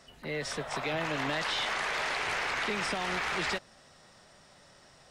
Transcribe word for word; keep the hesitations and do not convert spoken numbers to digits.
Yes, it's a game and match. King Song was down.